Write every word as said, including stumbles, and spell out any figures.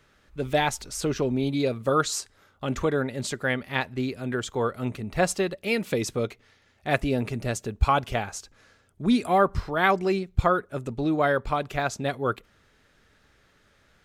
the vast social media verse on Twitter and Instagram at the underscore uncontested and Facebook at the Uncontested Podcast. We are proudly part of the Blue Wire Podcast Network.